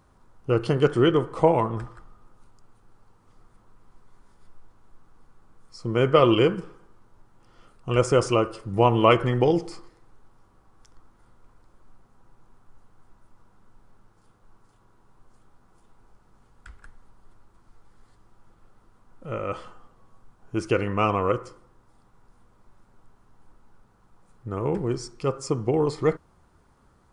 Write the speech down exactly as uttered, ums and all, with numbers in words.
Jag kan get rid of Karn. So maybe I'll live. Unless he has like one lightning bolt. Uh, he's getting mana, right? No, he's got Saboros Rex.